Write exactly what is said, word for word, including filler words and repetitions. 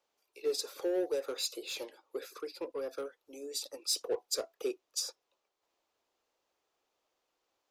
It is a full weather station with frequent weather, news and sports updates.